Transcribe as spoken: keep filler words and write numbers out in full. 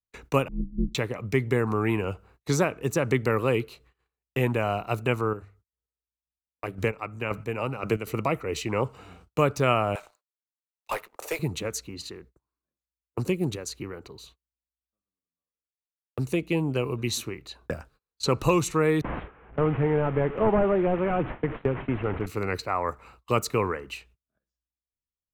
But check out Big Bear Marina because that it's at Big Bear Lake, and uh, I've never like been I've never been on I've been there for the bike race, you know. But uh, like I'm thinking jet skis, dude. I'm thinking jet ski rentals. I'm thinking that would be sweet. Yeah. So post race, everyone's hanging out back. Oh, by the way, guys, I got like six jet skis rented for the next hour. Let's go rage.